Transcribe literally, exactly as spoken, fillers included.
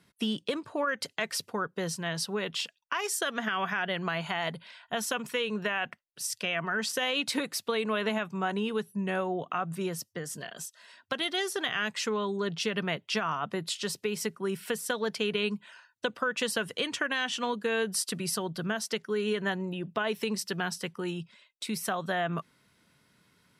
the import-export business, which I somehow had in my head as something that scammers say to explain why they have money with no obvious business. But it is an actual legitimate job. It's just basically facilitating the purchase of international goods to be sold domestically, and then you buy things domestically to sell them